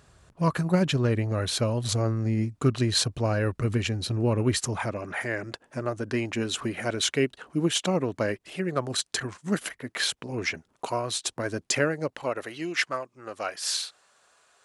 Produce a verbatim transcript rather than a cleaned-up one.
While congratulating ourselves on the goodly supply of provisions and water we still had on hand, and on the dangers we had escaped, we were startled by hearing a most terrific explosion, caused by the tearing apart of a huge mountain of ice.